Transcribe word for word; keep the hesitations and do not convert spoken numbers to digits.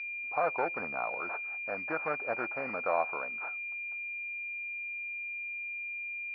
park opening hours, and different entertainment offerings.